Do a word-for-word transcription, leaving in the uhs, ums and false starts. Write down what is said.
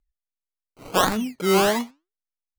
黄渤